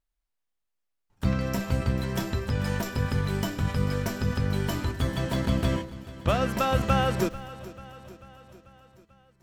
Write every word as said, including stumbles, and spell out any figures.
Buzz, buzz, buzz, good.